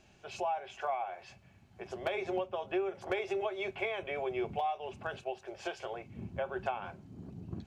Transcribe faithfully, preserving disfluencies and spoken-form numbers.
the slightest tries. It's amazing what they'll do, and it's amazing what you can do when you apply those principles consistently every time.